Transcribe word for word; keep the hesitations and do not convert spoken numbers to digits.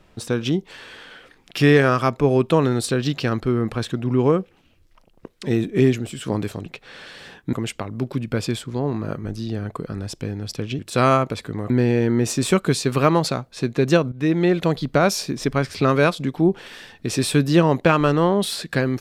nostalgie, qui est un rapport au temps, la nostalgie qui est un peu presque douloureux. Et, et je me suis souvent défendu. Comme je parle beaucoup du passé souvent, on m'a, m'a dit qu'il y a un, un aspect nostalgique de ça, parce que moi... Mais, mais c'est sûr que c'est vraiment ça. C'est-à-dire d'aimer le temps qui passe, c'est, c'est presque l'inverse du coup. Et c'est se dire en permanence, c'est quand même